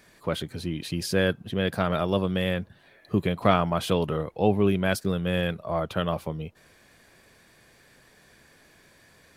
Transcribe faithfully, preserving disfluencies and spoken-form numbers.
question because she she said she made a comment. I love a man who can cry on my shoulder. Overly masculine men are a turn off for me.